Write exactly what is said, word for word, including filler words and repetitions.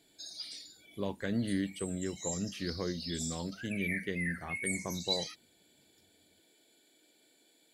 落緊雨仲要趕住去元朗天影徑打乒乓波